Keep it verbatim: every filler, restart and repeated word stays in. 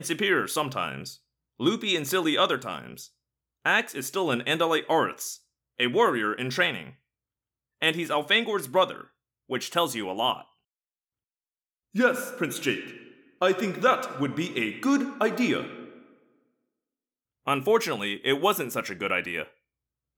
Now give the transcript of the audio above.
superior sometimes, loopy and silly other times, Axe is still an Andalite Arts, a warrior in training. And he's Elfangor's brother, which tells you a lot. Yes, Prince Jake. I think that would be a good idea. Unfortunately, it wasn't such a good idea.